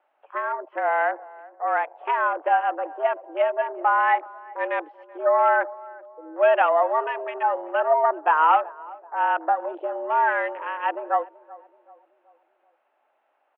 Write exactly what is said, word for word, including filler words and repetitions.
counter or account of a gift given by an obscure widow, a woman we know little about, uh, but we can learn, uh, I think, a